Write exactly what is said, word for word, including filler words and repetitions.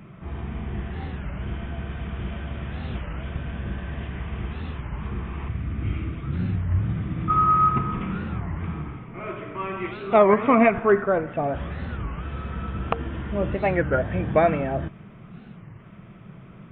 Oh, we're gonna have free credits on it. Let's see if I can get the pink bunny out.